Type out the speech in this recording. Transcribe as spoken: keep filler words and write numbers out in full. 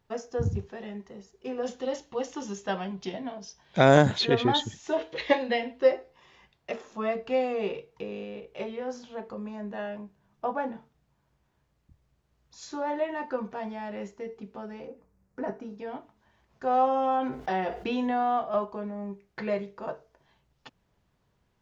puestos diferentes y los tres puestos estaban llenos. Ah, sí, Lo sí, más sí. sorprendente eh, fue que eh, ellos recomiendan, o bueno, suelen acompañar este tipo de platillo con eh, vino o con un clericot.